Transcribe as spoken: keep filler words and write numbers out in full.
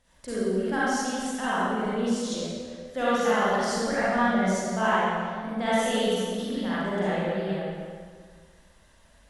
two. Because speaks up with the mischief, throws out a superabundance of bile, and thus aids in keeping up the diarrhea.